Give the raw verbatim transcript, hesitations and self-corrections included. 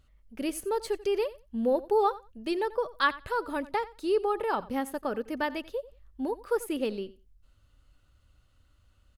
ଗ୍ରୀଷ୍ମ ଛୁଟିରେ ମୋ ପୁଅ ଦିନକୁ ଆଠ ଘଣ୍ଟା କୀବୋର୍ଡରେ ଅଭ୍ୟାସ କରୁଥିବା ଦେଖି ମୁଁ ଖୁସି ହେଲି।